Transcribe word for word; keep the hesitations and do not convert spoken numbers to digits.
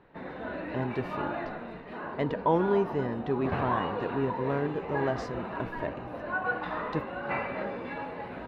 and defeat. And only then do we find that we have learned the lesson of faith. To